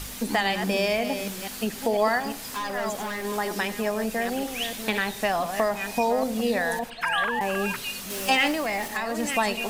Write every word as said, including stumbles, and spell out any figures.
that I did before I was on like my healing journey, and I failed for a whole year. I, and I knew it. I was just like,